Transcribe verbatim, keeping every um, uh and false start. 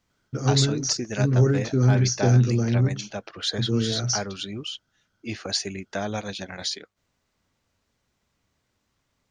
Açò incidirà també a evitar l'increment de processos erosius i facilitar la regeneració.